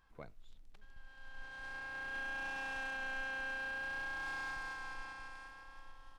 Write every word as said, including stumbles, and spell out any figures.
sequence.